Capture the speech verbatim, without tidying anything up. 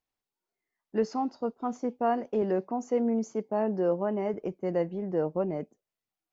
Le centre principal et le conseil municipal de Roned était la ville de Roned.